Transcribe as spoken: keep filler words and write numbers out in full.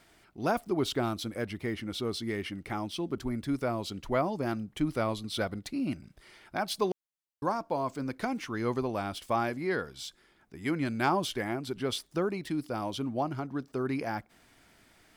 left the Wisconsin Education Association Council between two thousand twelve and two thousand seventeen. That's the drop-off in the country over the last five years. The union now stands at just thirty-two thousand one hundred thirty active.